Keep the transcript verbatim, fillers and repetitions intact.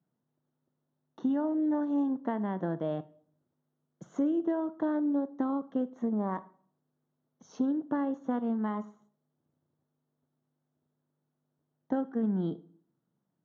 気温の変化などで水道管の凍結が心配されます。特に